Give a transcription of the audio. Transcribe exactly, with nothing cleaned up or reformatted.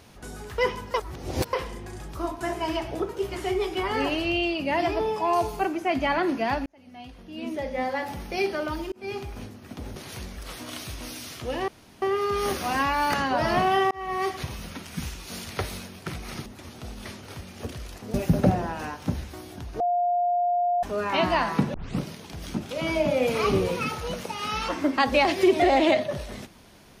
Koper kayak Uti katanya, Ga. Ih, Ga dapat koper, bisa jalan, Ga? Bisa dinaikin. Bisa jalan. Teh, tolongin, Teh. Wah. Wow. Wah. Wah. Wah. Eh, Ga. Yeay. Hati-hati, Teh.